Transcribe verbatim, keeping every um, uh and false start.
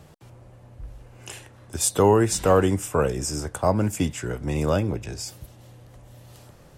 The story-starting phrase is a common feature of many languages.